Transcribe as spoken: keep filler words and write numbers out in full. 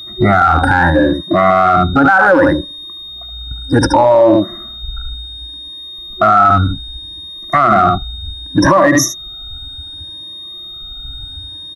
Yeah, kind of. Uh, but not really. It's all, um, I don't know. It's hard. It's,